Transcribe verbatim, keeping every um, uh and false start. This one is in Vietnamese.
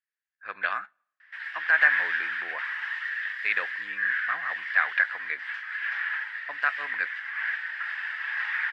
Hôm đó, ông ta đang ngồi luyện bùa, thì đột nhiên máu họng trào ra không ngừng. Ông ta ôm ngực.